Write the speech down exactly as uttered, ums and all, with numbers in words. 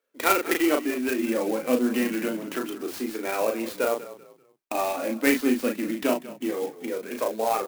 kind of picking up the, the, you know, what other games are doing in terms of the seasonality stuff. Uh, and basically, it's like if you dump, you know, you know, it's a lot of